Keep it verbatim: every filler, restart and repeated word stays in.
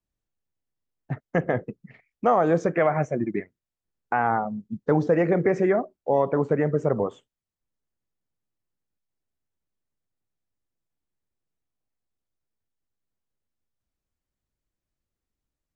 No, yo sé que vas a salir bien. Ah, ¿te gustaría que empiece yo o te gustaría empezar vos?